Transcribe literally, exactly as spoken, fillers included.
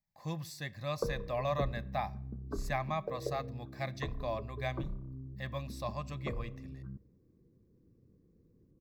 ଖୁବ୍ ଶୀଘ୍ର ସେ ଦଳର ନେତା ଶ୍ୟାମାପ୍ରସାଦ ମୁଖାର୍ଜୀଙ୍କ ଅନୁଗାମୀ ଏବଂ ସହଯୋଗୀ ହୋଇଥିଲେ ।